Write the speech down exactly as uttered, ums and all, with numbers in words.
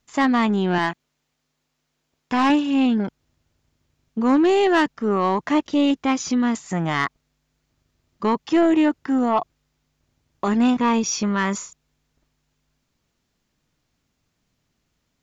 様には、大変、ご迷惑をおかけいたしますが、ご協力をお願いします。